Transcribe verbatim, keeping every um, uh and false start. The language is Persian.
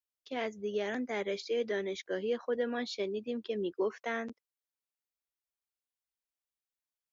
که از دیگران در رشته دانشگاهی خودمان شنیدیم که می‌گفتند